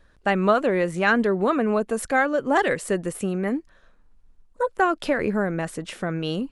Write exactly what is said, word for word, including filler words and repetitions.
"Thy mother is yonder woman with the scarlet letter," said the seaman. "Wilt thou carry her a message from me?"